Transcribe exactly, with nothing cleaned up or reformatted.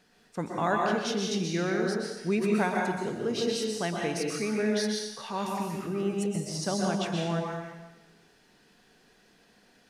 From our kitchen to yours, we've crafted delicious plant-based creamers, coffee, greens, and so much more.